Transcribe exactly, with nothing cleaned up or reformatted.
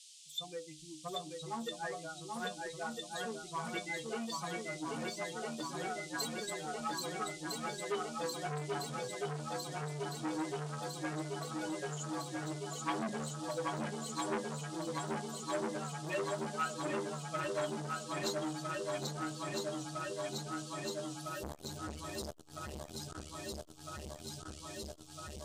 समयदेखि कलम चलाउँदै आएका समय आएका आयोजित हामीले साइडमा